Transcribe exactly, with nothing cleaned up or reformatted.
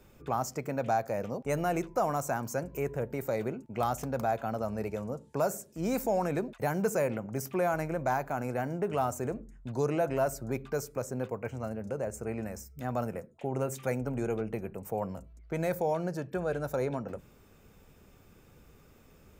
പ്ലാസ്റ്റിക്കിന്റെ ബാക്ക് ആയിരുന്നു. എന്നാൽ ഇത്തവണ സാംസങ് എ തേർട്ടി ഫൈവിൽ ഗ്ലാസിന്റെ ബാക്ക് ആണ് തന്നിരിക്കുന്നത്. പ്ലസ് ഈ ഫോണിലും രണ്ട് സൈഡിലും ഡിസ്പ്ലേ ആണെങ്കിലും ബാക്ക് ആണെങ്കിലും രണ്ട് ഗ്ലാസിലും ഗൊറില്ല ഗ്ലാസ് വിക്ടസ് പ്ലസിന്റെ പ്രൊട്ടക്ഷൻ തന്നിട്ടുണ്ട്. That's really nice. ഞാൻ പറഞ്ഞില്ലേ കൂടുതൽ സ്ട്രെങ്തും ഡ്യൂറബിലിറ്റി കിട്ടും ഫോണിന്. പിന്നെ ഫോണിന് ചുറ്റും വരുന്ന ഫ്രെയിം ഉണ്ടല്ലോ,